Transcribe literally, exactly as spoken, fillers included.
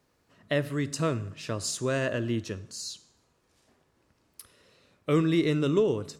Every tongue shall swear allegiance. Only in the Lord